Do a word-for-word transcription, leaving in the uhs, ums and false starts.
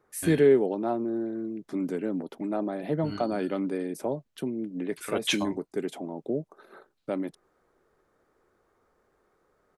네. 릴렉스를 원하는 분들은 뭐 동남아의 해변가나 음, 이런 데에서 좀 릴렉스 할 수 있는 그렇죠. 곳들을 정하고, 그다음에